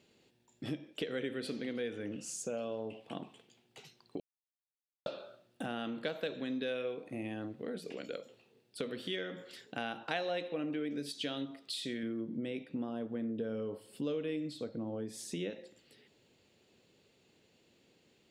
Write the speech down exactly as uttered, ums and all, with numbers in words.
Get ready for something amazing. Cell pump. Cool. So, um, got that window, and where's the window? It's over here. Uh, I like when I'm doing this junk to make my window floating so I can always see it.